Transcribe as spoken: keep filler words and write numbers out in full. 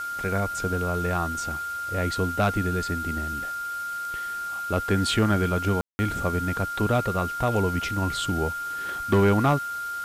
tre razze dell'Alleanza e ai soldati delle sentinelle. L'attenzione della giovane elfa venne catturata dal tavolo vicino al suo, dove un'altra